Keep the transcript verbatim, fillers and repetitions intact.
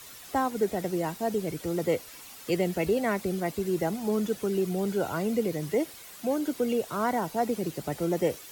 பத்தாவது தடவையாக அதிகரித்துள்ளது. இதன்படி நாட்டின் வட்டி வீதம் மூன்று புள்ளி மூன்று ஐந்திலிருந்து மூன்று புள்ளி ஆறாக அதிகரிக்கப்பட்டுள்ளது.